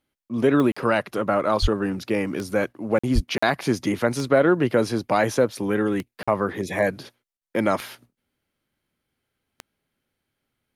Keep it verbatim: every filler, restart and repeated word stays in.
literally correct about Al-Sroverium's game is that when he's jacked, his defense is better because his biceps literally cover his head enough.